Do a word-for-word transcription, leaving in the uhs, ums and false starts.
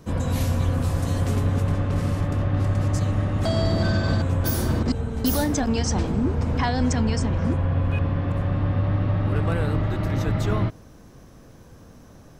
이번 정류소는 다음 정류소는 오랜만에 여러분들 들으셨죠?